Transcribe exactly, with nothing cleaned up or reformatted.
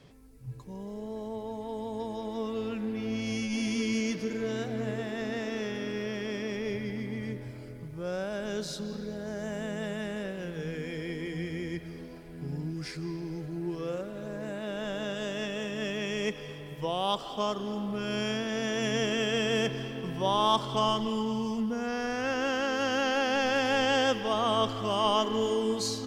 Call me drei, vesurei, ujuei, vacharume, vachanume, vacharus.